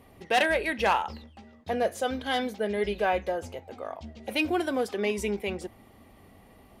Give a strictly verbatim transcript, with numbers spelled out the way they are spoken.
better at your job, and that sometimes the nerdy guy does get the girl. I think one of the most amazing things